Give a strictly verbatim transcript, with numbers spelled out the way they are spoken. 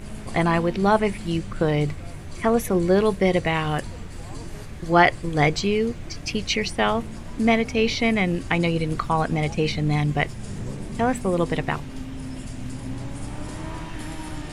And I would love if you could tell us a little bit about what led you to teach yourself meditation. And I know you didn't call it meditation then, but tell us a little bit about